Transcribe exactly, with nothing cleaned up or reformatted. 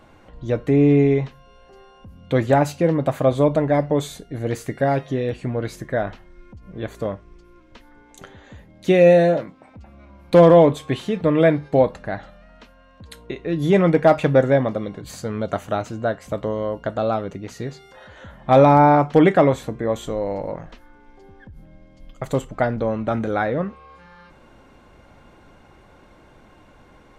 γιατί το Γιάσκερ μεταφραζόταν κάπως υβριστικά και χιουμοριστικά, γι' αυτό. Και το Rhodes π.χ. τον λένε Πότκα. Γίνονται κάποια μπερδέματα με τις μεταφράσεις, εντάξει, θα το καταλάβετε κι εσείς. Αλλά πολύ καλός ηθοποιός ο... αυτός που κάνει τον Dandelion.